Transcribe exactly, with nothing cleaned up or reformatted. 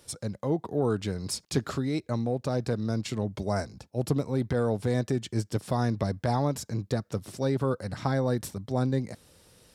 and Oak Origins to create a multi-dimensional blend. Ultimately, Barrel Vantage is defined by balance and depth of flavor and highlights the blending